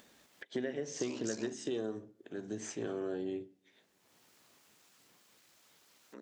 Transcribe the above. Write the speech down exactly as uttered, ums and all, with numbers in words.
Porque ele é recente, sim, ele sim. é desse ano. Ele é desse ano aí.